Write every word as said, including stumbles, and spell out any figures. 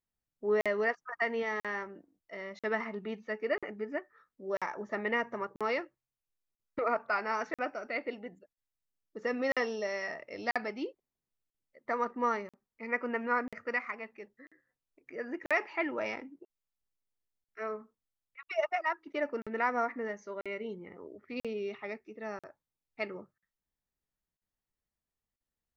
و- ورسمة تانية آه، شبه البيتزا كده، البيتزا، و- وسميناها الطماطماية. وقطعناها شبه تقطيعة البيتزا، وسمينا ال- اللعبة دي طماطماية. احنا كنا بنقعد نخترع حاجات كده، ذكريات حلوة يعني. اه، في في ألعاب كتيرة كنا بنلعبها واحنا صغيرين يعني، وفي حاجات كتيرة حلوة.